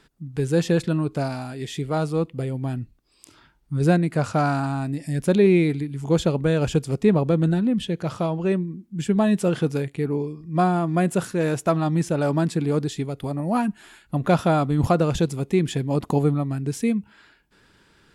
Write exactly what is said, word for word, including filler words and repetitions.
בזה שיש לנו את הישיבה הזאת ביומן. וזה אני ככה, אני, יצא לי לפגוש הרבה ראשי צוותים, הרבה מנהלים שככה אומרים, בשביל מה אני צריך את זה? כאילו, מה, מה אני צריך סתם להעמיס על היומן שלי עוד ישיבת one on one? גם ככה, במיוחד הראשי צוותים שהם מאוד קרובים למהנדסים,